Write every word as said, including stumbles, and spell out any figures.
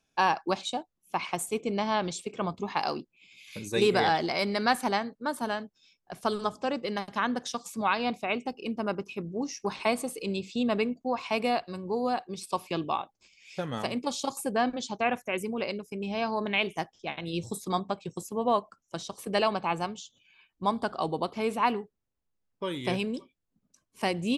وحشه، فحسيت انها مش فكره مطروحه قوي. زي ليه بقى؟ ايه؟ لان مثلا مثلا فلنفترض انك عندك شخص معين في عيلتك انت ما بتحبوش، وحاسس ان في ما بينكوا حاجه من جوه مش صافيه لبعض. تمام. فانت الشخص ده مش هتعرف تعزمه، لانه في النهايه هو من عيلتك، يعني يخص مامتك يخص باباك، فالشخص ده لو ما اتعزمش مامتك او باباك هيزعلوا. طيب. فاهمني؟ فدي